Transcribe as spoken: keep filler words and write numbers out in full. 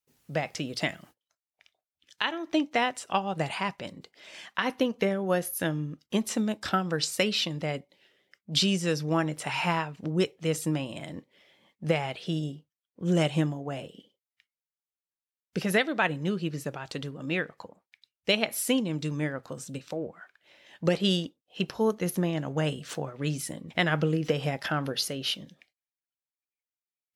back to your town. I don't think that's all that happened. I think there was some intimate conversation that Jesus wanted to have with this man that he led him away. Because everybody knew he was about to do a miracle. They had seen him do miracles before, but he he pulled this man away for a reason. And I believe they had conversation.